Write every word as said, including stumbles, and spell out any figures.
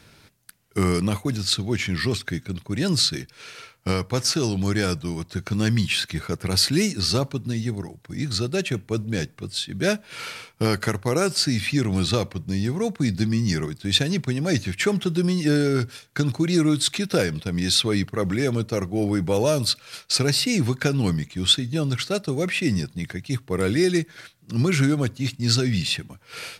находится в очень жесткой конкуренции по целому ряду вот экономических отраслей Западной Европы. Их задача подмять под себя корпорации, фирмы Западной Европы и доминировать. То есть они, понимаете, в чем-то доми... конкурируют с Китаем. Там есть свои проблемы, торговый баланс. С Россией в экономике у Соединенных Штатов вообще нет никаких параллелей. Мы живем от них независимо.